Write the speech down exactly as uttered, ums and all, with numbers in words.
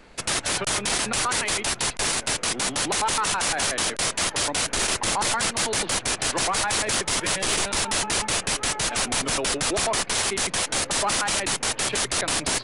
Tonight, live from Arnold's Drive-In and Milwaukee Fried Chicken